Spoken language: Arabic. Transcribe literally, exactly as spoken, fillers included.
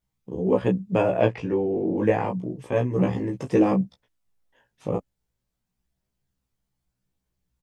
واخد بقى اكل ولعب وفاهم رايح ان انت تلعب. ف